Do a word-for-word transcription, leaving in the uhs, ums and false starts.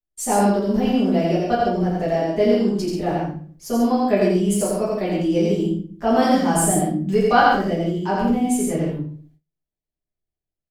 ಸಾವಿರದ ಒಂಬೈನೂರ ಎಪ್ಪತ್ತೊಂಬತ್ತರ ತೆಲುಗು ಚಿತ್ರ ಸೊಮ್ಮೊಕ್ಕಡಿದಿ ಸೊಕ್ಕೊಕ್ಕಡಿದಿಯಲ್ಲಿ ಕಮಲ್ ಹಾಸನ್ ದ್ವಿಪಾತ್ರದಲ್ಲಿ ಅಭಿನಯಿಸಿದರು.